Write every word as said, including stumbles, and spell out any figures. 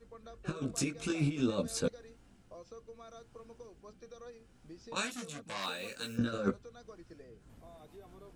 How deeply he loves her. Why did you buy another